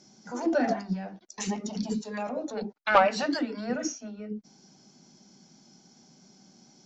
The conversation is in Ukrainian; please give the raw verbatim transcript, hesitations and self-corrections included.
Губернія за кількістю народу майже дорівнює Росії.